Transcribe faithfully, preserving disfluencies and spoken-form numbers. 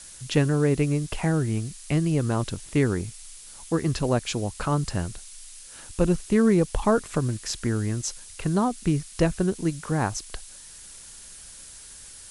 generating and carrying any amount of theory or intellectual content. But a theory apart from experience cannot be definitely grasped.